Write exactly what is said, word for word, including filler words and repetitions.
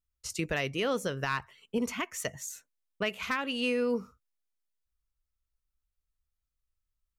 stupid ideals of that in Texas. Like, how do you...